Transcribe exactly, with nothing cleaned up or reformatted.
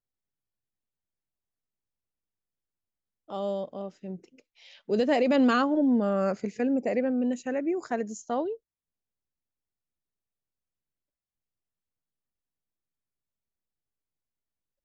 اه اه فهمتك. وده تقريبا معاهم آه، في الفيلم تقريبا منة شلبي وخالد الصاوي.